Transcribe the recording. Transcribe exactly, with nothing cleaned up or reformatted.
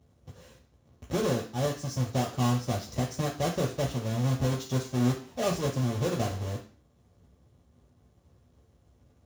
Go to i x systems dot com slash TechSnap. That's our special landing page just for you. It also lets them know you heard about it here.